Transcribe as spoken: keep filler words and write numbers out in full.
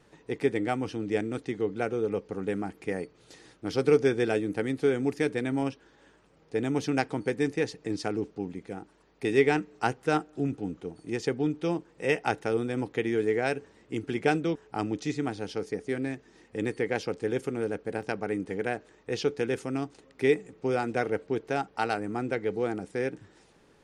es que tengamos un diagnóstico claro de los problemas que hay. Nosotros desde el Ayuntamiento de Murcia tenemos, tenemos unas competencias en salud pública que llegan hasta un punto, y ese punto es hasta donde hemos querido llegar, implicando a muchísimas asociaciones, en este caso al Teléfono de la Esperanza, para integrar esos teléfonos que puedan dar respuesta a la demanda que puedan hacer